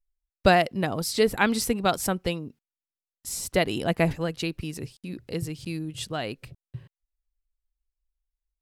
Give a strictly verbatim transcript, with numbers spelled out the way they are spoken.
But no, it's just, I'm just thinking about something steady. Like I feel like J P is a huge, is a huge like